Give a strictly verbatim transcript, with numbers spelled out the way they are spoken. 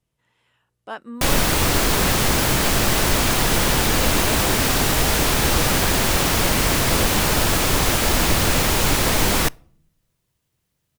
But most